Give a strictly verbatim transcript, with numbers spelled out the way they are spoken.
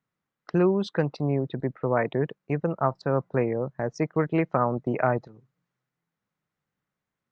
Clues continue to be provided even after a player has secretly found the idol.